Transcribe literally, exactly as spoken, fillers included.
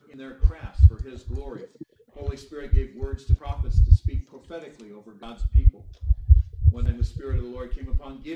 in their crafts for his glory. Holy Spirit gave words to prophets to speak prophetically over God's people. When then the Spirit of the Lord came upon Gideon,